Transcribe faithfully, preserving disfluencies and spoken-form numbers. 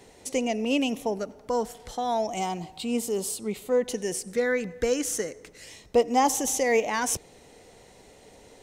Interesting and meaningful that both Paul and Jesus refer to this very basic but necessary aspect